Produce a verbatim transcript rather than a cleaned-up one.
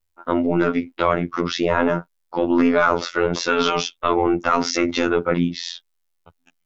amb una victòria prussiana que obligà als francesos a aguantar el setge de París.